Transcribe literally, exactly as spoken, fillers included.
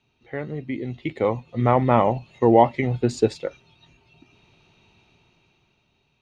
apparently beaten Tico, a Mau Mau, for walking with his sister.